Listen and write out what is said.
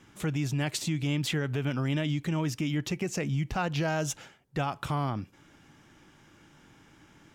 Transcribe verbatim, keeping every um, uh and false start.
for these next few games here at Vivint Arena, you can always get your tickets at utah jazz dot com.